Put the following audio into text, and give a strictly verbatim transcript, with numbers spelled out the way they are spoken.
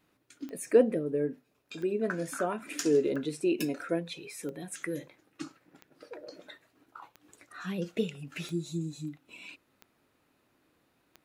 It's good though. They're leaving the soft food and just eating the crunchy, so that's good. Hi, baby.